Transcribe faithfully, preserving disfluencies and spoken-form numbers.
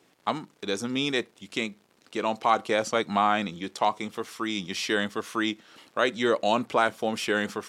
I'm. It doesn't mean that you can't get on podcasts like mine and you're talking for free and you're sharing for free, right? You're on platform sharing for